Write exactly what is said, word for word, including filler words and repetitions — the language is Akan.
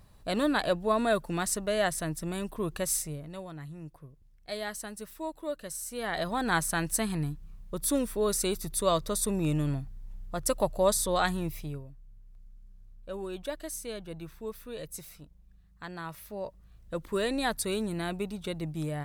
Eno na eboa ma Kumase be ya Asanteman kuro kese ne wona henkuro. Eya Asantefo kuro kese a eho na Asantehene Otumfo sei tutu a otoso mienu no. Ote kokoso ahemfie wo. Ewo edwa kese adwadefo firi atifi. Anafo epuani atoye nyina bedi dwade bia.